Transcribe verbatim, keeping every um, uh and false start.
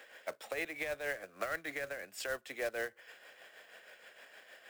play together and learn together and serve together.